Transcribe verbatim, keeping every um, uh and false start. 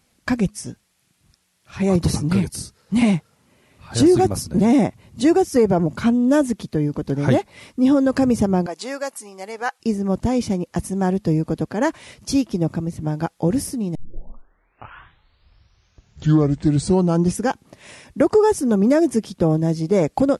かげつ。早いですね。さんかげつ。ね。じゅうがつね。じゅうがつといえばもう神無月ということでね、はい、日本の神様がじゅうがつになれば出雲大社に集まるということから、地域の神様がお留守になる言われてるそうなんですが、ろくがつの水無月と同じで、この